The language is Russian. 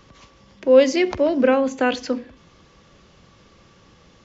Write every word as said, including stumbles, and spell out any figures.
поззи по бравл старсу